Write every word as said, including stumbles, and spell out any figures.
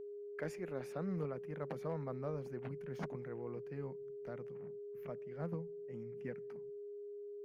Casi rasando la tierra pasaban bandadas de buitres con revoloteo tardo, fatigado e incierto.